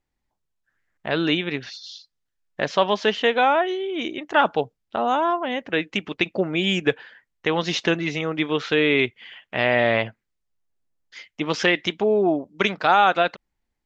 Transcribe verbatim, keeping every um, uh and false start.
É livre. É só você chegar e entrar, pô. Tá lá, entra. E, tipo, tem comida, tem uns standzinhos onde você. É, de você, tipo, brincar, tá?